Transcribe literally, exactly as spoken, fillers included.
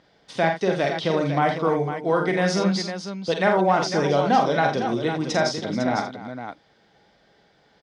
effective at killing microorganisms, but never once do they go, no, they're not diluted. We tested them. They're not.